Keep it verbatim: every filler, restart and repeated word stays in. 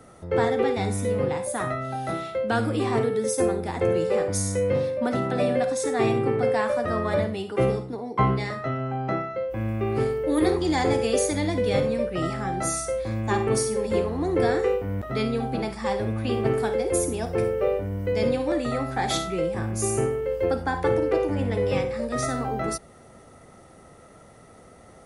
para balansin yung lasa bago ihalo dun sa mangga at grahams. Mali pala yung nakasanayan kong pagkakagawa ng mango float noong una. Unang ilalagay sa lalagyan yung grahams, tapos yung himong mangga, then yung pinaghalong cream at condensed milk, then yung huli yung crushed grahams. Pagpapatong-patungin lang yan hanggang sa maubos.